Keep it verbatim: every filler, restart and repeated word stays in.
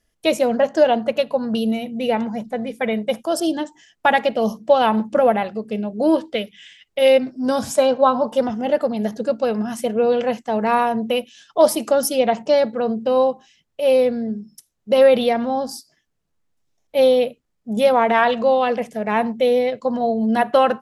que sea un restaurante que combine, digamos, estas diferentes cocinas para que todos podamos probar algo que nos guste. Eh, no sé, Juanjo, ¿qué más me recomiendas tú que podemos hacer luego en el restaurante? O si consideras que de pronto em, deberíamos eh, llevar algo al restaurante, como una torta